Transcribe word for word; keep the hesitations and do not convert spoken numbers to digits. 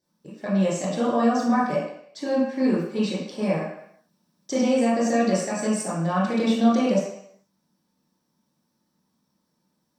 from the essential oils market to improve patient care. Today's episode discusses some non-traditional data